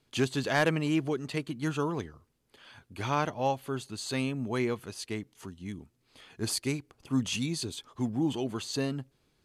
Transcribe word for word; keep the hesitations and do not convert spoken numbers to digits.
just as Adam and Eve wouldn't take it years earlier. God offers the same way of escape for you. Escape through Jesus, who rules over sin